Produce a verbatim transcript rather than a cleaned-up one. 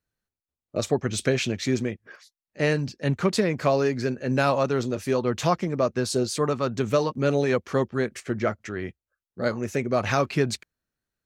uh, sport participation, excuse me. And and Coté and colleagues and, and now others in the field are talking about this as sort of a developmentally appropriate trajectory, right? When we think about how kids